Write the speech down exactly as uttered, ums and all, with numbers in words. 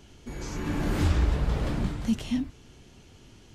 They can't